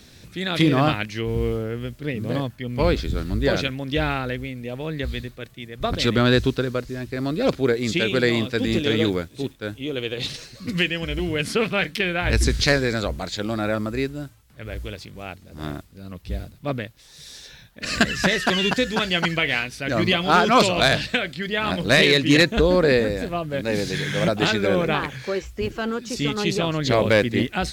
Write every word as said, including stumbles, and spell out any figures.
Fino a fine a... maggio, credo, Beh, no? Più o meno. Poi ci sono il mondiale. Poi c'è il mondiale, quindi ha voglia di vedere partite. Va Ma bene. Ci dobbiamo vedere tutte le partite anche del mondiale oppure Inter, sì, quelle no, Inter di Inter e Juve? Tutte? Io le vedrei, vedevone due, insomma, perché dai. E se c'è, ne so, Barcellona Real Madrid? Eh beh, quella si guarda, ah. dai, un'occhiata. Vabbè. Eh, se escono tutte e due andiamo in vacanza. No, chiudiamo ah, tutto. So, eh. Chiudiamo. Ah, lei è il direttore. Vabbè. Lei vede che dovrà decidere. Allora, Marco e Stefano ci sì, sono ci gli sono gli ospiti.